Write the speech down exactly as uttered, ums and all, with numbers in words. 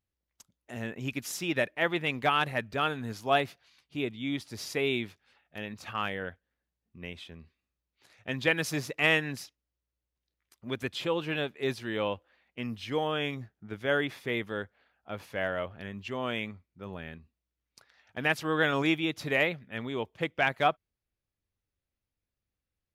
and he could see that everything God had done in his life, he had used to save an entire nation. And Genesis ends with the children of Israel enjoying the very favor of Pharaoh and enjoying the land. And that's where we're going to leave you today, and we will pick back up